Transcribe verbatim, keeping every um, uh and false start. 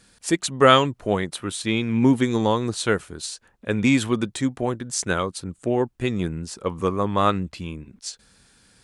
Six brown points were seen moving along the surface, and these were the two pointed snouts and four pinions of the lamantines.